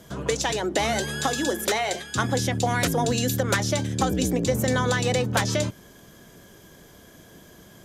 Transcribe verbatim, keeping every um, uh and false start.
Bitch, I am bad. Oh, you was lad. I'm pushing foreigns when we used to my shit. Hoes be sneak dissing online, yeah, they fight shit.